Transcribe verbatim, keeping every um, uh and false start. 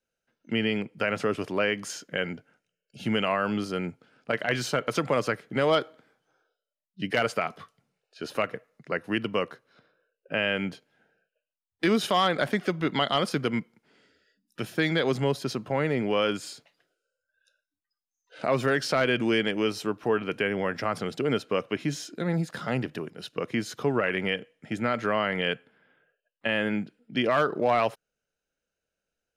meaning dinosaurs with legs and human arms. And like, I just, at a certain point, I was like, you know what? You got to stop. Just fuck it. Like, read the book. And it was fine. I think the, my, honestly, the, the thing that was most disappointing was I was very excited when it was reported that Danny Warren Johnson was doing this book, but he's, I mean, he's kind of doing this book. He's co-writing it. He's not drawing it. And the art, while